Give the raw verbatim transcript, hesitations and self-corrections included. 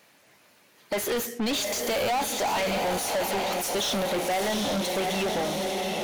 Es ist nicht der erste Einigungsversuch zwischen Rebellen und Regierung.